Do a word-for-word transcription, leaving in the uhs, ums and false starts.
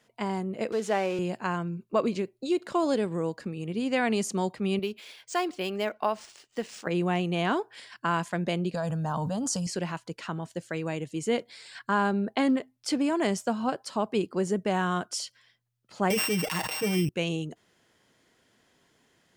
and it was a um, what would you you'd call it a rural community. They're only a small community. Same thing. They're off the freeway now uh, from Bendigo to Melbourne, so you sort of have to come off the freeway to visit. Um, and to be honest, the hot topic was about places actually being